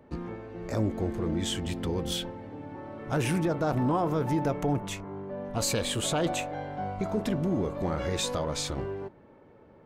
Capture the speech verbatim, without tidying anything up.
É um compromisso de todos. Ajude a dar nova vida à ponte. Acesse o site e contribua com a restauração.